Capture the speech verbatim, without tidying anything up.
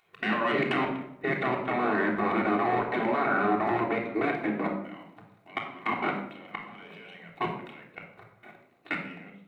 You don't, you don't worry about it. I don't want you to learn. I don't want to make it messy, but